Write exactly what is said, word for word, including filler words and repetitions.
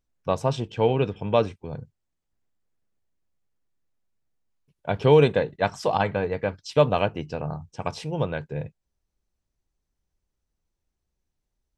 나 사실 겨울에도 반바지 입고 다녀. 아 겨울에 그러니까 약속 아 그러니까 약간 집 앞 나갈 때 있잖아. 잠깐 친구 만날 때.